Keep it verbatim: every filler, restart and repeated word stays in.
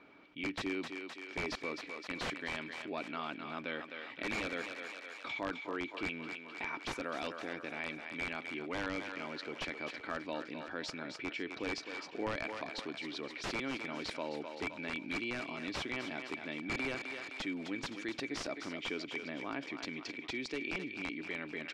YouTube, Facebook, Instagram, whatnot, and other any other card-breaking apps that are out there that I may not be aware of. You can always go check out the Card Vault in person at Patriot Place or at Foxwoods Resort Casino. You can always follow Big Night Media on Instagram at Big Night Media to win some free tickets to upcoming shows at Big Night Live through Timmy Ticket Tuesday, and you can get your Banner Banter